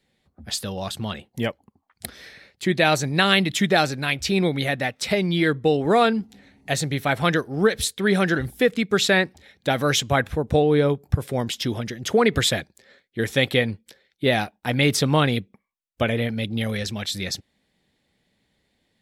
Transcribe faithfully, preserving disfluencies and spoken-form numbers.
I still lost money. Yep. two thousand nine to two thousand nineteen, when we had that ten-year bull run, S and P five hundred rips three hundred fifty percent. Diversified portfolio performs two hundred twenty percent. You're thinking, yeah, I made some money, but I didn't make nearly as much as the S and P.